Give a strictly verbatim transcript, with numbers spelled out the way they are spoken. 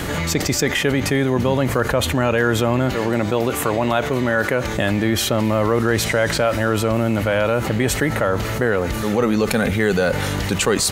sixty-six Chevy two that we're building for a customer out of Arizona. We're going to build it for One Lap of America and do some uh, road race tracks out in Arizona and Nevada. It'd be a street car, barely. What are we looking at here that Detroit